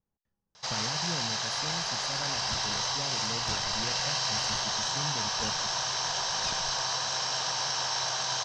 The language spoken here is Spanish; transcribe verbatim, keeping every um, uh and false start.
Palladio en ocasiones usaba la topología de Lowe abierta en sustitución del corte.